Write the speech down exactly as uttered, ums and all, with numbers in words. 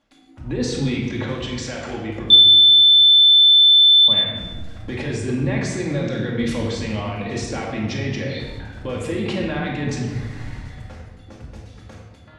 This week, the coaching staff will be plan because the next thing that they're going to be focusing on is stopping J J. But if they cannot get to